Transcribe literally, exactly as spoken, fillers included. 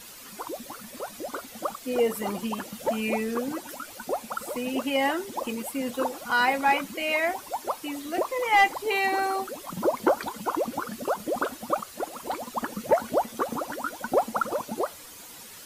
He isn't he cute? See him? Can you see his little eye right there? He's looking at you.